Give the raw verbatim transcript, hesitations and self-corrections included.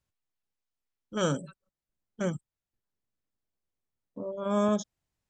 うん、うん。うーん。